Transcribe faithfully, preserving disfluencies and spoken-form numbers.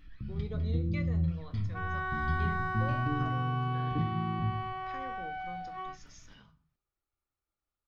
오히려 읽게 되는 것 같아요. 그래서 읽고 바로 그날 팔고 그런 적도 있었어요.